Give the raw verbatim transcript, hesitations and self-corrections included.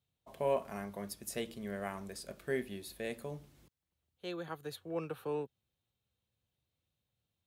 And I'm going to be taking you around this approved use vehicle. Here we have this wonderful